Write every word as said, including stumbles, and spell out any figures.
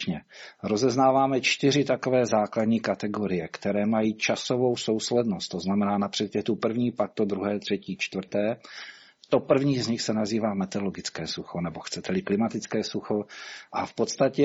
Rozeznáváme čtyři takové základní kategorie, které mají časovou souslednost. To znamená například je tu první, pak to druhé, třetí, čtvrté. To první z nich se nazývá meteorologické sucho, nebo chcete-li klimatické sucho. A v podstatě